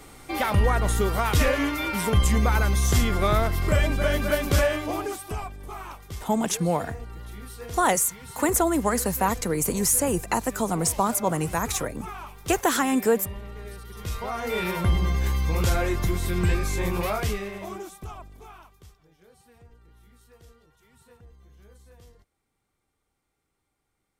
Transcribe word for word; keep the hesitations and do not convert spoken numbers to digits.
Car moi dans ce rap, ils ont du mal à me suivre, hein. Bang, bang, bang, bang, on ne stoppe pas. So much more. Plus, Quince only works with factories that use safe, ethical, and responsible manufacturing. Get the high-end goods.